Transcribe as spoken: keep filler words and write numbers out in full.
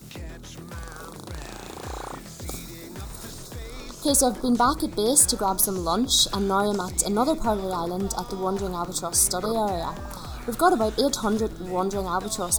Okay, so I've been back at base to grab some lunch, and now I'm at another part of the island at the Wandering Albatross Study Area. We've got about eight hundred wandering albatross